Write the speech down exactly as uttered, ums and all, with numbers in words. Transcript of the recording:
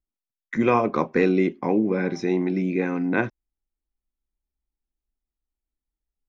Külakapelli auväärseim liige on